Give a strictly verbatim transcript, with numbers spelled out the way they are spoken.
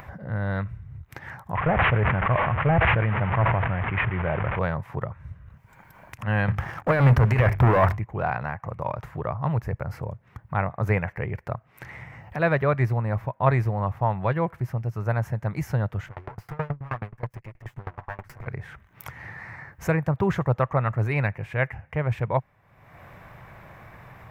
A Clap szerintem, a Clap szerintem kaphatna egy kis reverbet, olyan fura. Olyan, mintha direkt túl artikulálnák a dalt, fura. Amúgy szépen szól. Már az énekre írta. Eleve egy Arizona, Arizona fan vagyok, viszont ez a zene szerintem iszonyatosan is. Szerintem túl sokat akarnak az énekesek, kevesebb ak-